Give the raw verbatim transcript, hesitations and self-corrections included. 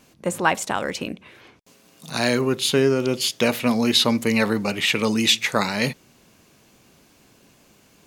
this lifestyle routine? I would say that it's definitely something everybody should at least try.